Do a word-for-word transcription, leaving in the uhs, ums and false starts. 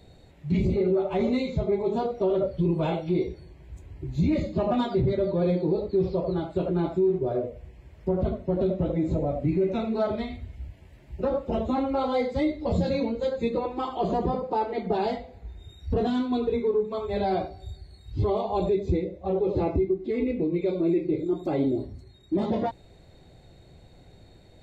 विषयहरू आइ नै सकेको छ। तर दुर्भाग्य जे सपना देखेर गरेको हो त्यो सपना चकनाचुर भयो। पटक पटक प्रतिसभा विघटन गर्ने र प्रचण्डलाई चाहिँ कसरी हुन्छ चितवनमा असफल पार्ने बाहेक प्रधानमन्त्रीको रूपमा मेरा सह अध्यक्ष अर्को साथीको केही नै भूमिका मैले देख्न पाइनँ। म